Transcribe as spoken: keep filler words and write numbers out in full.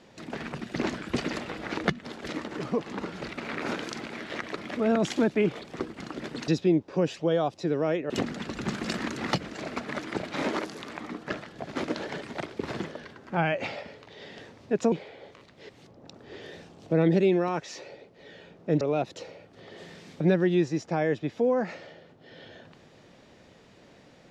A little slippy. Just being pushed way off to the right. All right, it's a, but I'm hitting rocks and left. I've never used these tires before.